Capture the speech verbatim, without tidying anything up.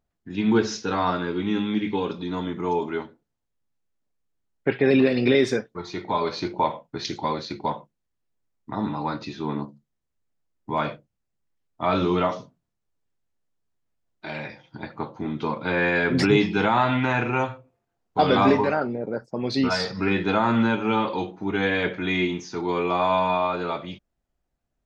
Lingue strane, quindi non mi ricordo i nomi proprio. Perché te li dai in inglese? Questi qua, questi qua, questi qua, questi qua. Mamma quanti sono. Vai. Allora, eh, ecco appunto. Eh, Blade Runner. Con Vabbè, la, Blade Runner è famosissimo. Blade Runner oppure Planes con la della piccola.